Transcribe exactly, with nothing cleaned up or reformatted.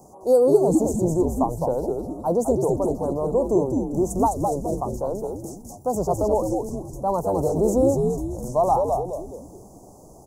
It already has this inbuilt function. I just need to open the camera, go to this light painting function, press the shutter mode, tell my friend to get busy, and voila.